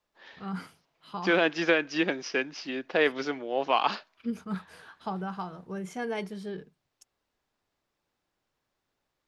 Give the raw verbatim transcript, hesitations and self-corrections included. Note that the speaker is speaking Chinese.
嗯，好。就算计算机很神奇，它也不是魔法。好的好的，我现在就是